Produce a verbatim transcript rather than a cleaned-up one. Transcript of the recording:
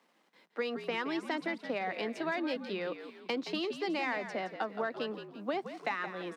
Bring family-centered care into our N I C U and change the narrative of working with families